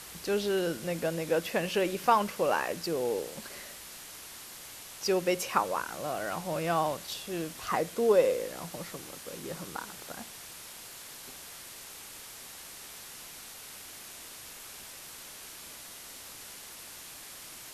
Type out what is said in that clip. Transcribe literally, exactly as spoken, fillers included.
就是那个那个犬舍一放出来就就被抢完了，然后要去排队，然后什么的也很麻烦。